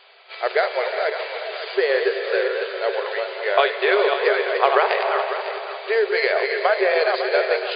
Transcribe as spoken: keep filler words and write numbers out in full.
I've got one. I said that I want to read you guys. Oh, you do? Yeah, all right. Dear Big Al, my dad is nothing